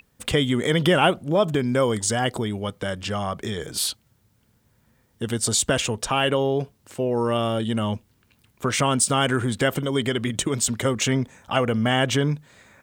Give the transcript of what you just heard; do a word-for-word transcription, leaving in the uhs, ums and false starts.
K U. And again, I'd love to know exactly what that job is. If it's a special title for, uh, you know, for Sean Snyder, who's definitely going to be doing some coaching, I would imagine.